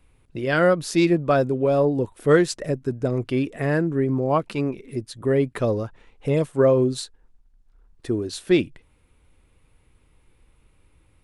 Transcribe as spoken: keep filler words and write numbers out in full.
The Arab seated by the well looked first at the donkey and, remarking its gray color, half rose to his feet.